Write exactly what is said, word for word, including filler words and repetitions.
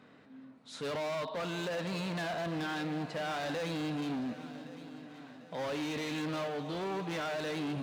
صراط الذين أنعمت عليهم غير المغضوب عليهم